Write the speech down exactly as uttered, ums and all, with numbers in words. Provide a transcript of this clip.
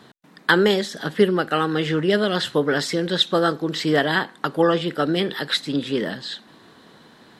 A més, afirma que la majoria de les poblacions es poden considerar ecològicament extingides.